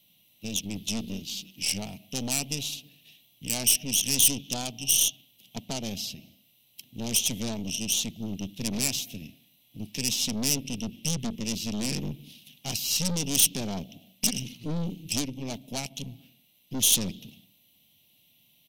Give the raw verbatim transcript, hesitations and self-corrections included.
das medidas já tomadas e acho que os resultados aparecem. Nós tivemos no segundo trimestre um crescimento do P I B brasileiro acima do esperado, um vírgula quatro por cento.